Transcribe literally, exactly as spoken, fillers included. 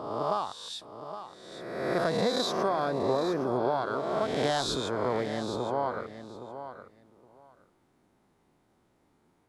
Thus, I take a straw and blow into the water. What gases are going into the water?